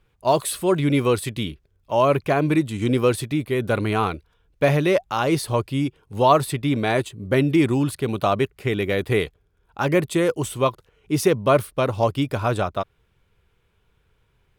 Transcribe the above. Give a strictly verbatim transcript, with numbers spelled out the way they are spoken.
Oxford university اور Cambridge university کے درمیان پہلے ice hockey varsity match bandy rules کے مطابق کھیلے گئے تھے، اگرچہ اس وقت اسے برف پر ہاکی کہا جاتا۔